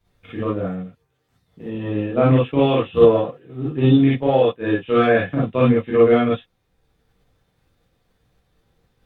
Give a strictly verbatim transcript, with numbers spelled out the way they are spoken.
Filodano. E l'anno scorso il nipote, cioè Antonio Filogano,